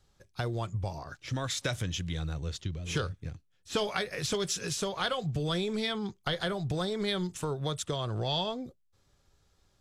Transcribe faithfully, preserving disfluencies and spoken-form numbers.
I want Barr. Shamar Stephen should be on that list too, by the sure. way. Yeah. So I so it's so I don't blame him. I, I don't blame him for what's gone wrong.